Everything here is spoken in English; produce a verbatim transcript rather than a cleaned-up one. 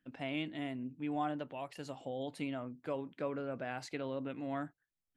the paint, and we wanted the Bucks as a whole to, you know, go go to the basket a little bit more.